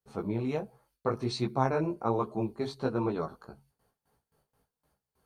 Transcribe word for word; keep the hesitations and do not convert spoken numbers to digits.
família participaren en la conquesta de Mallorca.